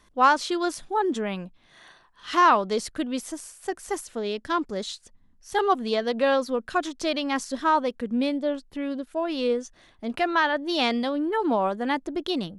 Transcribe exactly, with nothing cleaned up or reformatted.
While she was wondering how this could be su- successfully accomplished, some of the other girls were cogitating as to how they could meander through the four years and come out at the end knowing no more than at the beginning.